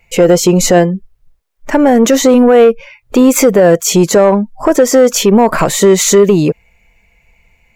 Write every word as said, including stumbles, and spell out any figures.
学的新生，他们就是因为第一次的期中或者是期末考试失利，